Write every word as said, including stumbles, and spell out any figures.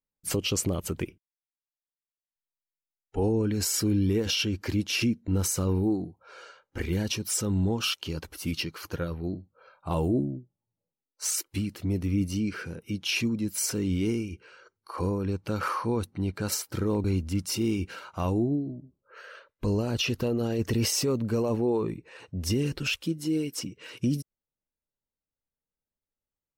пятьсот шестнадцатый. По лесу леший кричит на сову, прячутся мошки от птичек в траву. Ау! Спит медведиха, и чудится ей, колет охотник острогой детей. Ау! Плачет она и трясет головой: детушки, дети, иди.